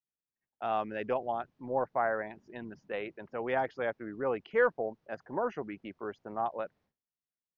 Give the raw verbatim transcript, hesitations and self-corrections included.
Um, and they don't want more fire ants in the state. And so we actually have to be really careful as commercial beekeepers to not let